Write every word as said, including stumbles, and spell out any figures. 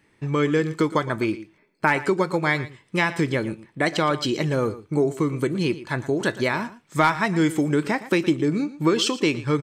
mời lên cơ quan làm việc. Tại cơ quan công an, Nga thừa nhận đã cho chị L, ngụ phường Vĩnh Hiệp, thành phố Rạch Giá và hai người phụ nữ khác vay tiền đứng với số tiền hơn